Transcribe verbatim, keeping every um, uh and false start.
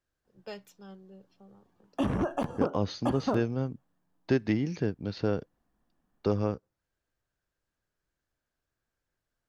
Batman'di falan o da. Ya aslında sevmem de değil de mesela daha